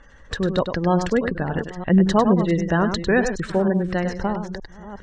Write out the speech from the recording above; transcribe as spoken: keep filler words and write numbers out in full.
to a doctor last week about it, and he told me that it is bound to burst before many days passed.